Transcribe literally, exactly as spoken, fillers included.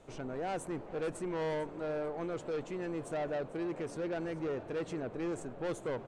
jasni. Recimo ono što je činjenica da otprilike svega negdje trećina, trideset posto